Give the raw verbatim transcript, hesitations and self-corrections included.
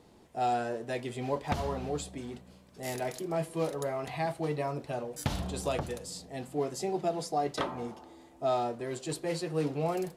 Uh, that gives you more power and more speed. And I keep my foot around halfway down the pedal, just like this. And for the single pedal slide technique, uh, there's just basically one